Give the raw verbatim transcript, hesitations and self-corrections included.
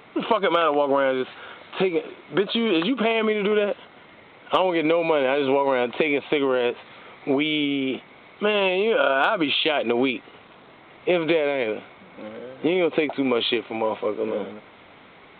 The fuck am I to walk around just taking, bitch, you, is you paying me to do that? I don't get no money. I just walk around taking cigarettes, weed. Man, you, uh, I'll be shot in a week. If that ain't it. You ain't gonna take too much shit from motherfucker, man.